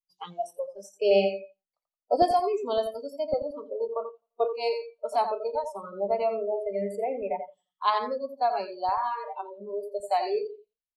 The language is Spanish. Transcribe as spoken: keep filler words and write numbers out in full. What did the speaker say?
gustan, las cosas que, o sea, eso mismo, las cosas que te gustan, porque, porque o sea, ¿por qué razón? A mí me daría vergüenza yo decir, ay, mira, a mí me gusta bailar, a mí me gusta salir,